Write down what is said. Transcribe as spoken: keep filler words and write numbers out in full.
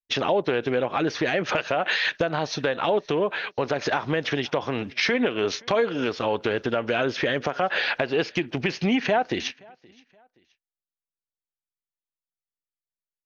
ich ein Auto hätte, wäre doch alles viel einfacher. Dann hast du dein Auto und sagst, ach Mensch, wenn ich doch ein schöneres, teureres Auto hätte, dann wäre alles viel einfacher. Also es gibt, du bist nie fertig.